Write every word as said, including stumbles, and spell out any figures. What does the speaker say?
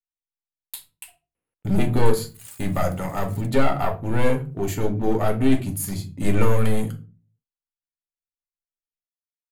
Lagos, Ìbàdàn, Àbújá, Àkúrẹ́, Òṣogbo, Adó-Èkìtì, Ìlọrin,